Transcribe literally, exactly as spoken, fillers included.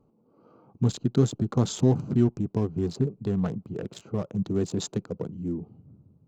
Mosquitoes because so few people visit, they might be extra enthusiastic about you.